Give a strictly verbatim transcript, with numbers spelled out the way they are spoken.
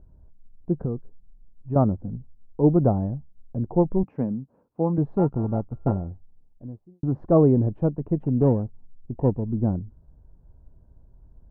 The cook, Jonathan, Obadiah, and Corporal Trim formed a circle about the fire, and as soon as the scullion had shut the kitchen door, the corporal begun.